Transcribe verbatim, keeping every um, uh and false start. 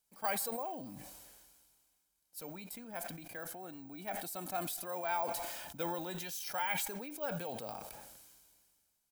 Christ alone. So we too have to be careful, and we have to sometimes throw out the religious trash that we've let build up.